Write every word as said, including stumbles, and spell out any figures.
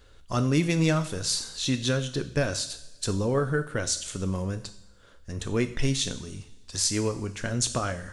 On leaving the office, she judged it best to lower her crest for the moment, and to wait patiently to see what would transpire